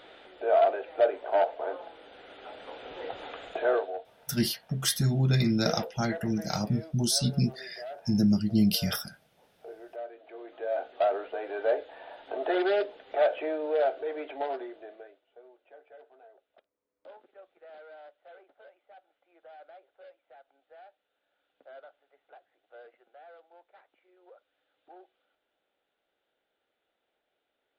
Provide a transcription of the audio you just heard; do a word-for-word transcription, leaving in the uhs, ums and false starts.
Yeah, this bloody cough, man. Terrible. Dietrich Buxtehude in der Abhaltung der Abendmusiken in der Marienkirche. David, catch you uh, maybe tomorrow evening, mate. So, ciao, ciao for now. Okie dokie there, uh, Terry. thirty-sevens to you there, mate. thirty-sevens there. Uh, that's the dyslexic version there, and we'll catch you. We'll